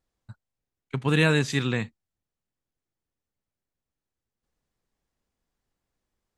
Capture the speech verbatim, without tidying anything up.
¿Qué podría decirle?